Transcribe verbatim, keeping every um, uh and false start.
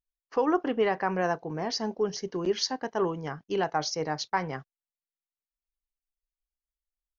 Fou la primera cambra de comerç en constituir-se a Catalunya i la tercera a Espanya.